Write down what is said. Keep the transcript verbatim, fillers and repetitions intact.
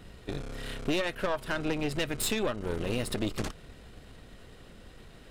The aircraft handling is never too unruly as to be